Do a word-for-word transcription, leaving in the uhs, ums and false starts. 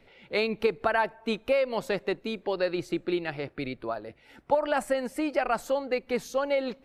en que practiquemos este tipo de disciplinas espirituales, por la sencilla razón de que son el